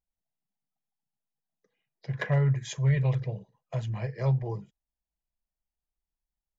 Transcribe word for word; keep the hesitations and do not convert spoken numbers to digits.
The crowd swayed a little as my elbows